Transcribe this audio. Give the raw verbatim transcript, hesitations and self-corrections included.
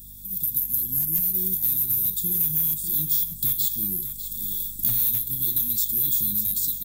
My red lighting, uh, two and a half inch Dutch screw. Uh, I'll give you a demonstration.